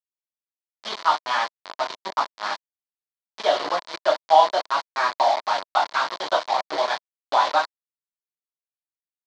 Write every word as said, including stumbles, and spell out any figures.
ที่ทำงานตอนนี้ที่ทำงานที่อยากรู้ว่าชีวิตจะพร้อมจะทำงานต่อไปแบบทางที่จะถอนตัวไหมไหวปะ